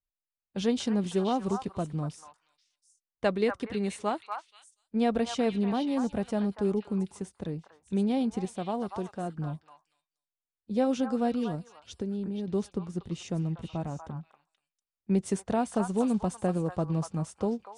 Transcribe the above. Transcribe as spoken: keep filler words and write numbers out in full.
Женщина взяла в руки поднос. «Таблетки принесла?» Не обращая внимания на протянутую руку медсестры, меня интересовало только одно. Я уже говорила, что не имею доступа к запрещенным препаратам. Медсестра со звоном поставила поднос на стол,